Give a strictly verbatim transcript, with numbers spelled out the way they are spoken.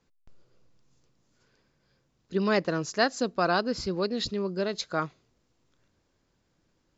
прямая трансляция парада сегодняшнего горочка